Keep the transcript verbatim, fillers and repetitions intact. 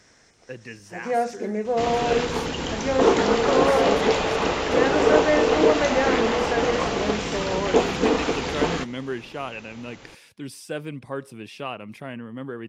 A disaster. Adiós que me voy, adiós que me voy. Ya no sabes cómo me llamo, no sabes quién soy. I'm trying to remember his shot, and I'm like, there's seven parts of his shot. I'm trying to remember everything.